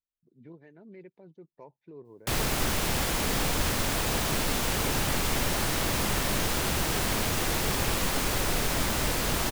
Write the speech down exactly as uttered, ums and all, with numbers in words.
जो है ना मेरे पास जो टॉप फ्लोर हो रहा है उसमें ना मतलब अ,